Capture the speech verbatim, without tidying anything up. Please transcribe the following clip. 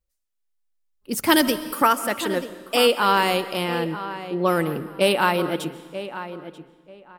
It's kind of the cross-section of A I and learning, A I and education.